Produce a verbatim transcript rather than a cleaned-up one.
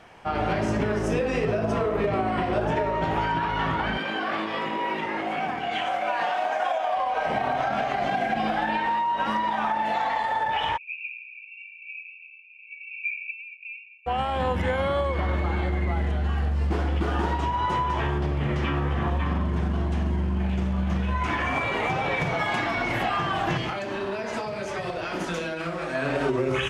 Uh, Mexico City, that's where we are. Let's go. Wild, yo! Alright, the next song is called Amsterdam, and we're